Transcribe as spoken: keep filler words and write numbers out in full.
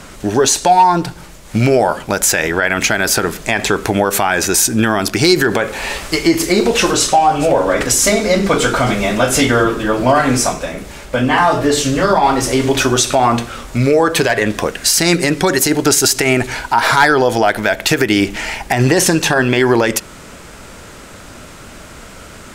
respond more, let's say, right? I'm trying to sort of anthropomorphize this neuron's behavior, but it's able to respond more, right? The same inputs are coming in. Let's say you're, you're learning something, but now this neuron is able to respond more to that input. Same input, it's able to sustain a higher level of activity, and this in turn may relate